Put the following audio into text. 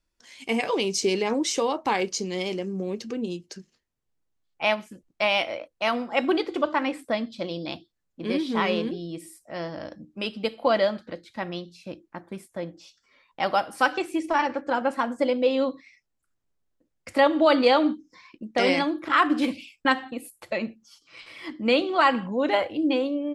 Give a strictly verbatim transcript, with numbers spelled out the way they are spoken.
É realmente, ele é um show à parte, né? Ele é muito bonito. É, é, é, um, é bonito de botar na estante ali, né? E deixar Uhum. eles uh, meio que decorando praticamente a tua estante. É, só que essa história do Túnel das Fadas, ele é meio trambolhão, então ele É. não cabe direito na minha estante. Nem em largura e nem